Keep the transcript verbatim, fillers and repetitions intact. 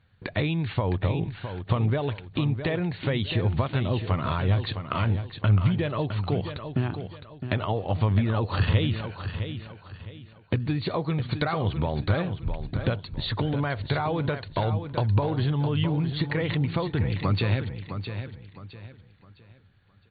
Eén foto van welk intern feestje of wat dan ook van Ajax aan, aan wie dan ook verkocht. Ja. En al, of aan wie dan ook gegeven. Het is ook een vertrouwensband, hè. Dat, ze konden mij vertrouwen dat al, al boden ze een miljoen, ze kregen die foto niet. Want je hebt